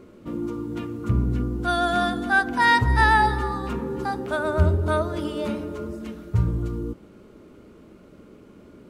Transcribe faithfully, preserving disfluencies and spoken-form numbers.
Oh, oh, oh, oh, yes.